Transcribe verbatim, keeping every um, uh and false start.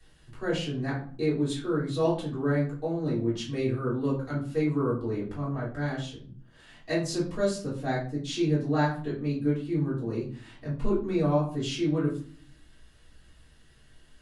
impression that it was her exalted rank only which made her look unfavorably upon my passion, and suppress the fact that she had laughed at me good humoredly, and put me off as she would have